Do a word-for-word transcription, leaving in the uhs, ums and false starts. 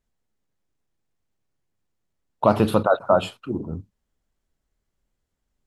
Quarteto Fantástico, eu acho tudo.